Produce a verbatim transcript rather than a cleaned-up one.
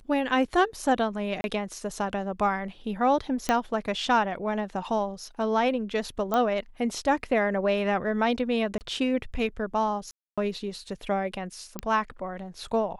When I thumped suddenly against the side of the barn, he hurled himself like a shot at one of the holes, alighting just below it, and stuck there in a way that reminded me of the chewed paper balls I always used to throw against the blackboard in school.